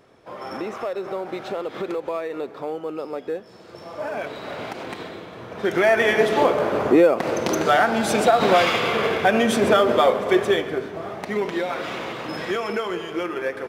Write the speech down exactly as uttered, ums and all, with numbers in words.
These fighters don't be trying to put nobody in a coma or nothing like that? Yeah. It's a gladiator sport. Yeah. Like, I knew since I was like, I knew since I was about fifteen, because you gonna be honest, you don't know when you're little that